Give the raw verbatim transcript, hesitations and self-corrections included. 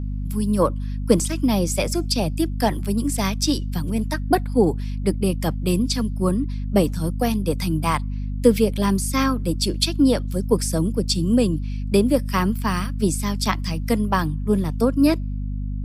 Vui nhộn, quyển sách này sẽ giúp trẻ tiếp cận với những giá trị và nguyên tắc bất hủ được đề cập đến trong cuốn bảy thói quen để thành đạt, từ việc làm sao để chịu trách nhiệm với cuộc sống của chính mình đến việc khám phá vì sao trạng thái cân bằng luôn là tốt nhất.